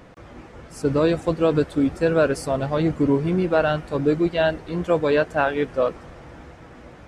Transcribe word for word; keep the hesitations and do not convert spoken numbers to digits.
صدای خود را به توییتر و رسانه‌های گروهی میبرند تا بگویند این را باید تغییر داد.